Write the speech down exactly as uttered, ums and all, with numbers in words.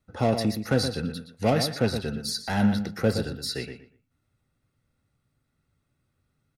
the party's president, vice presidents, and the presidency.